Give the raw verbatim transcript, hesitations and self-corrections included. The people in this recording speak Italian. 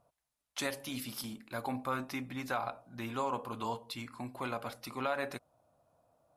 Certifichi la compatibilità dei loro prodotti con quella particolare tecnologia.